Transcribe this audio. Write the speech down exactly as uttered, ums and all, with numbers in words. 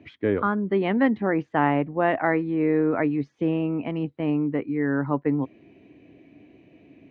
scale. On the inventory side, what are you are you seeing anything that you're hoping will